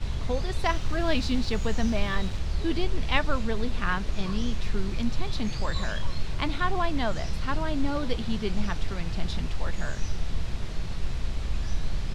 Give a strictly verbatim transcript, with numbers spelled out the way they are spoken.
cul-de-sac relationship with a man who didn't ever really have any true intention toward her. And how do I know this? How do I know that he didn't have true intention toward her?